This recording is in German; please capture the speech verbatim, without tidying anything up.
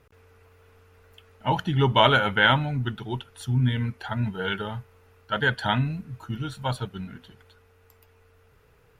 Auch die globale Erwärmung bedroht zunehmend Tangwälder, da der Tang kühles Wasser benötigt.